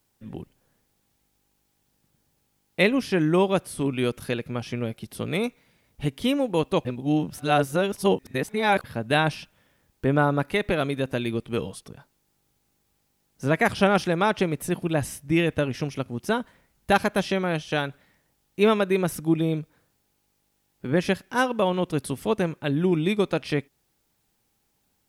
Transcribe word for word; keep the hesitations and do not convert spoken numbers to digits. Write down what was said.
בול. אלו שלא רצו להיות חלק מהשינוי הקיצוני, הקימו באותו גרופס לזרצו דסניאק חדש במעמקי פירמידת הליגות באוסטריה. זה לקח שנה שלמה עד שהם הצליחו להסדיר את הרישום של הקבוצה תחת השם הישן, עם המדים הסגולים, ובמשך ארבע עונות רצופות הם עלו ליגות עד ש...